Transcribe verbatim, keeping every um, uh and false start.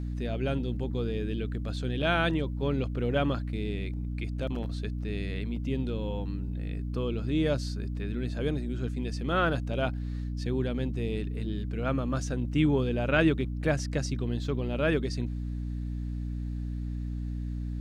este, hablando un poco de, de lo que pasó en el año, con los programas que, que estamos este, emitiendo eh, todos los días, este, de lunes a viernes, incluso el fin de semana. Estará seguramente el, el programa más antiguo de la radio, que casi comenzó con la radio, que es en